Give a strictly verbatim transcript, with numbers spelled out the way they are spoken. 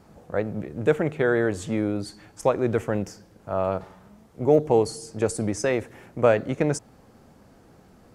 right? Different carriers use slightly different uh, goalposts just to be safe, but you can